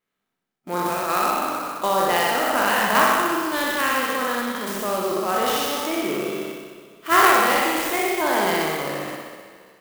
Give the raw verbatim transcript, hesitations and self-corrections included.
منتها عادت‌ها فقط وقتی میتونن تغییر کنن که سازوکارشون رو بدونی. هر عادتی سه تا المان داره.